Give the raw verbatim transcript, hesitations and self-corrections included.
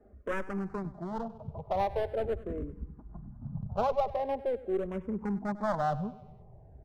Essa não tem cura, vou falar até pra vocês. Pode até não ter cura, mas tem como controlar, viu?